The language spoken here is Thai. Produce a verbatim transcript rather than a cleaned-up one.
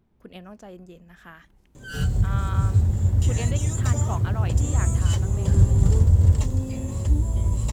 คุณเอ็มต้องใจเย็นๆนะคะคุณเอ็มได้ทานของอร่อยที่อยากทานบ้างไหมคะ